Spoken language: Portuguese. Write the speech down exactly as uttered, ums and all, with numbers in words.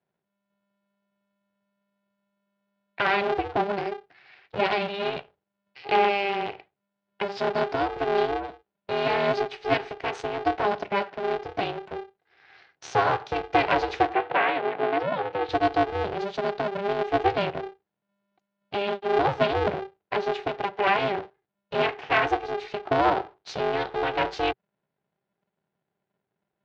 Aí não tem como, né? E aí, é, a gente adotou o menino e aí a gente precisava ficar sem adotar outro gato por muito tempo. Só que a gente foi pra praia, no primeiro ano que a gente adotou o Bruninho. A gente adotou o Bruninho em fevereiro. Em novembro, a gente foi pra praia e a casa que a gente ficou tinha uma gatinha